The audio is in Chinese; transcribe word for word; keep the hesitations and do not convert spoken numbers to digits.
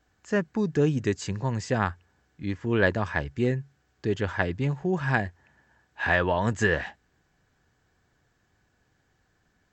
在不得已的情况下，渔夫来到海边，对着海边呼喊：“海王子！”